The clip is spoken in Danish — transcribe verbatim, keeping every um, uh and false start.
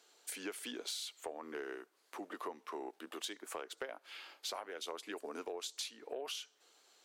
fireogfirs foran øh, publikum på Biblioteket Frederiksberg, så har vi altså også lige rundet vores ti års